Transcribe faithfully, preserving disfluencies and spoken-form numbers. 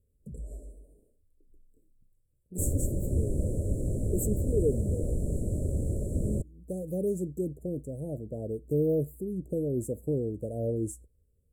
It's infuriating. That, that is a good point to have about it. There are three pillars of horror that I always